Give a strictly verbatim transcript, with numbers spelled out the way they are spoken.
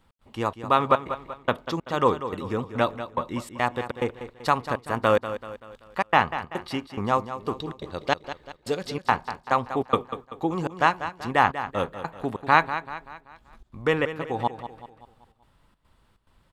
Kỳ họp thứ ba mươi bảy tập trung trao đổi về định hướng hoạt động của i xê a pê pê trong thời gian tới. Các đảng nhất trí cùng nhau tiếp tục thúc đẩy hợp tác giữa các chính đảng trong khu vực cũng như hợp tác chính đảng ở các khu vực khác. Bên lề các cuộc họp,